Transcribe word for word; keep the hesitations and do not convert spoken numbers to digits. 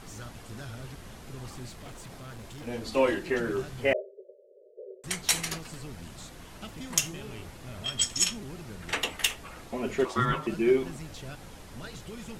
aqui da rádio para vocês participarem aqui. And install your carrier cat. Nossos ouvintes. A fio de ouro. Olha, fio de ouro, Gabriel. One of the tricks to do